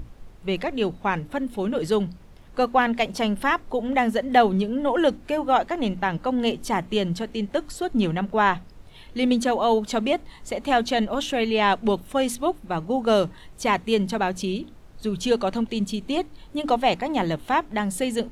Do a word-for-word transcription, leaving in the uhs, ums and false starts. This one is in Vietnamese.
Về các điều khoản phân phối nội dung, cơ quan cạnh tranh Pháp cũng đang dẫn đầu những nỗ lực kêu gọi các nền tảng công nghệ trả tiền cho tin tức suốt nhiều năm qua. Liên minh châu Âu cho biết sẽ theo chân Australia buộc Facebook và Google trả tiền cho báo chí. Dù chưa có thông tin chi tiết, nhưng có vẻ các nhà lập pháp đang xây dựng